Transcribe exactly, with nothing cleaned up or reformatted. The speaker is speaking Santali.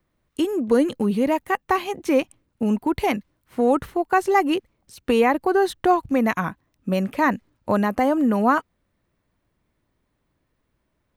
ᱤᱧ ᱵᱟᱹᱧ ᱩᱭᱦᱟᱹᱨ ᱟᱠᱟᱫ ᱛᱟᱦᱮᱸᱜ ᱡᱮ ᱩᱱᱠᱩ ᱴᱷᱮᱱ ᱯᱷᱳᱨᱰ ᱯᱷᱳᱠᱟᱥ ᱞᱟᱹᱜᱤᱫ ᱥᱯᱮᱭᱟᱨ ᱠᱚᱫᱚ ᱥᱴᱚᱠ ᱢᱮᱱᱟᱜᱼᱟ, ᱢᱮᱱᱠᱷᱟᱱ ᱚᱱᱟ ᱛᱟᱭᱚᱢ ᱱᱚᱶᱟ